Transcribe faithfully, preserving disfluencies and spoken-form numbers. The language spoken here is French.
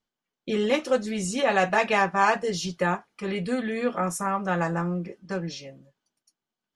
Il l'introduisit à la Bhagavad Gītā, que les deux lurent ensemble dans la langue d'origine.